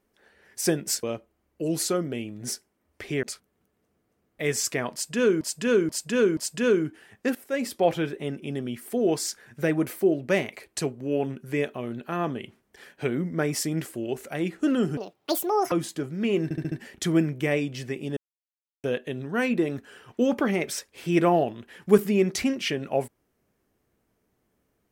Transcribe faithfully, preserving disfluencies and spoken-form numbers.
since also means period. As scouts do, do, do, do, if they spotted an enemy force, they would fall back to warn their own army, who may send forth a hunu, a small host of men to engage the enemy in raiding, or perhaps head on, with the intention of